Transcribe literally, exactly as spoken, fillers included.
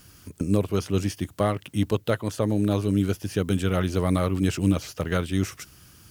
Northwest Logistic Park i pod taką samą nazwą inwestycja będzie realizowana również u nas w Stargardzie już